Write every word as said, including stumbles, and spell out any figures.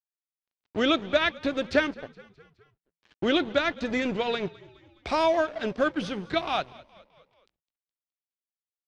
We look back to the temple. We look back to the indwelling power and purpose of God.